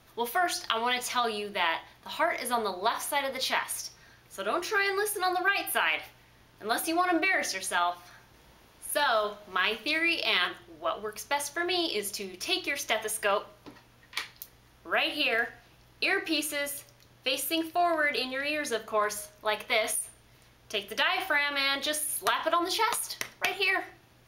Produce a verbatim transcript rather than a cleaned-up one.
Well, first, I want to tell you that the heart is on the left side of the chest, so don't try and listen on the right side, unless you want to embarrass yourself. So, my theory and what works best for me is to take your stethoscope right here, earpieces facing forward in your ears, of course, like this. Take the diaphragm and just slap it on the chest, right here.